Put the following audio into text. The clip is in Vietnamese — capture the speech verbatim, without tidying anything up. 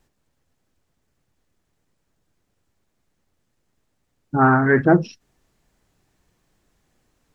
à, rồi chắc